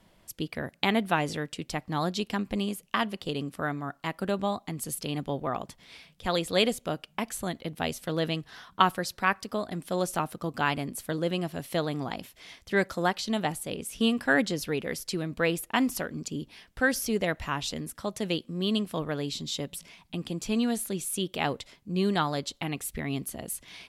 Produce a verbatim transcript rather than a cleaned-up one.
speaker and advisor to technology companies advocating for a more equitable and sustainable world. Kelly's latest book, Excellent Advice for Living, offers practical and philosophical guidance for living a fulfilling life. Through a collection of essays, he encourages readers to embrace uncertainty, pursue their passions, cultivate meaningful relationships, and continuously seek out new knowledge and experiences.